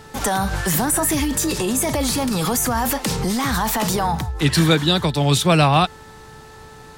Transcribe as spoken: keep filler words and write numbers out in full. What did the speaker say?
Vincent Cerruti et Isabelle Gianni reçoivent Lara Fabian. Et tout va bien quand on reçoit Lara.